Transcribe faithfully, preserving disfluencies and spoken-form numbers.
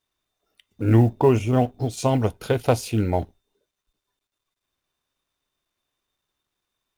Nous causions ensemble très facilement.